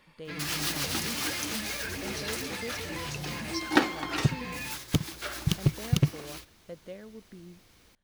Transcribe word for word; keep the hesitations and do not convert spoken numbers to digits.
dating and therefore that there would be